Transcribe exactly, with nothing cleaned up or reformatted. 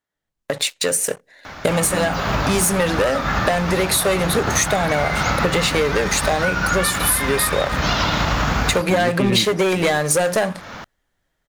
açıkçası. Ya mesela İzmir'de ben direkt söyleyeyim size üç tane var. Kocaşehir'de üç tane CrossFit stüdyosu var. Çok yaygın bir şey değil yani. Zaten